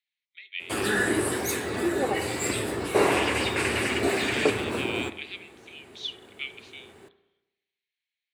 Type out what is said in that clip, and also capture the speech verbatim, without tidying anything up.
Maybe. Uh, I haven't thought about the fall.